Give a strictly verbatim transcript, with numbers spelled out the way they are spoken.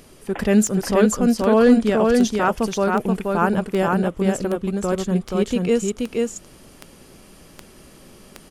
Für Grenz- und Zollkontrollen, die ja auch zur Strafverfolgung und Gefahrenabwehr in der Bundesrepublik Deutschland tätig ist,